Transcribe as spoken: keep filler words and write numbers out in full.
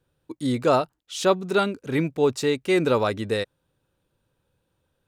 ಈಗ ಶಬ್ದ್ರಂಗ್ ರಿಂಪೋಚೆ ಕೇಂದ್ರವಾಗಿದೆ.